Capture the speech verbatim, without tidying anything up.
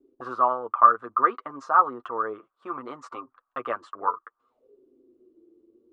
This is all a part of a great and salutary human instinct against work.